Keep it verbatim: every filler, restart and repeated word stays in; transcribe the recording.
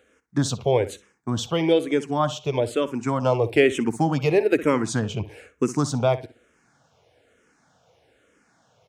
disappoints. It was Spring Mills against Washington, myself and Jordan on location. Before we get into the conversation, let's listen back to